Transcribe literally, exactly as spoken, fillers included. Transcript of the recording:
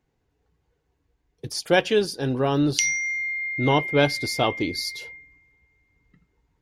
It stretches and runs northwest to southeast.